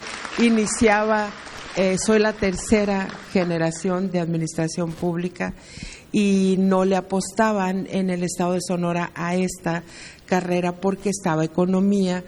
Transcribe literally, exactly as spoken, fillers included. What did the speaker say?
iniciaba, eh, soy la tercera generación de administración pública y no le apostaban en el estado de Sonora a esta carrera porque estaba economía